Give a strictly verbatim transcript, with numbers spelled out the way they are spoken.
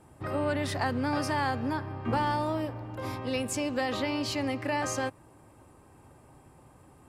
Куришь одну за одной, балуют ли тебя женщины красотой?